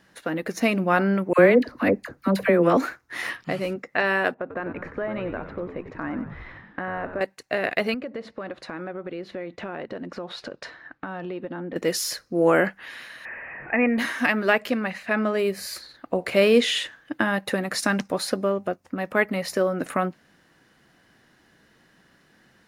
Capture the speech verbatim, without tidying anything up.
it's fine. You could say in one word, like not very well, I think, uh, but then explaining that will take time. Uh, but uh, I think at this point of time, everybody is very tired and exhausted, uh, living under this war. I mean, I'm lucky my family is okay-ish uh, to an extent possible, but my partner is still in the front.